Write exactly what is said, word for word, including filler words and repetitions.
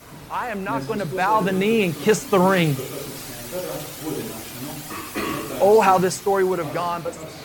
I am not going to bow the knee and kiss the ring. Oh, how this story would have gone, but